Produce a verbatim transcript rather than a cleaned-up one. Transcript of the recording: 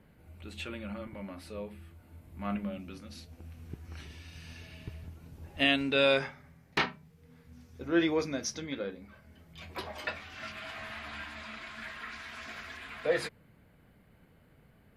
just chilling at home by myself, minding my own business. And uh, it really wasn't that stimulating. Basically,